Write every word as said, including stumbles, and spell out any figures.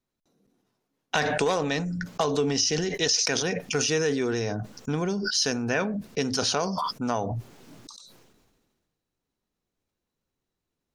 Actualment el domicili és carrer Roger de Llúria, número cent deu, entresòl nou.